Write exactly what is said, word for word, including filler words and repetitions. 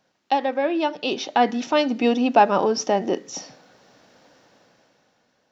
At a very young age I defined beauty by my own standards